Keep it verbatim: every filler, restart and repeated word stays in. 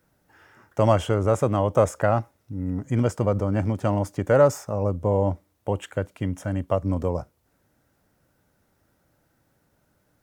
Tomáš, zásadná otázka. Investovať do nehnuteľnosti teraz, alebo počkať, kým ceny padnú dole?